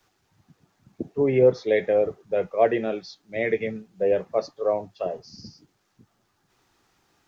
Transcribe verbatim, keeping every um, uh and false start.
Two years later, the Cardinals made him their first-round choice.